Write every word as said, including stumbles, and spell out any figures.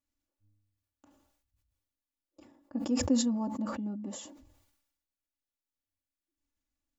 Каких ты животных любишь?